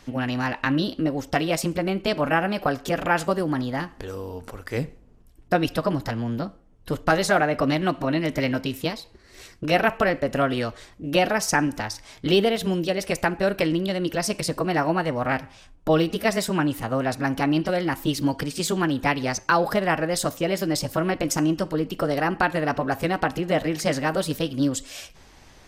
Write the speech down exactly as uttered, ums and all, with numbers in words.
ningún animal. A mí me gustaría simplemente borrarme cualquier rasgo de humanidad. ¿Pero por qué? ¿Tú has visto cómo está el mundo? ¿Tus padres a la hora de comer no ponen el Telenoticias? Guerras por el petróleo, guerras santas, líderes mundiales que están peor que el niño de mi clase que se come la goma de borrar, políticas deshumanizadoras, blanqueamiento del nazismo, crisis humanitarias, auge de las redes sociales donde se forma el pensamiento político de gran parte de la población a partir de reels sesgados y fake news.